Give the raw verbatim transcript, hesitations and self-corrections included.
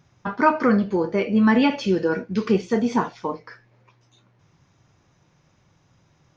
Pro-pronipote di Maria Tudor, duchessa di Suffolk.